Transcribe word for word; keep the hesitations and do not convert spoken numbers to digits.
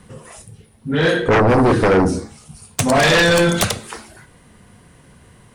Nee. Warum haben wir keins? Weil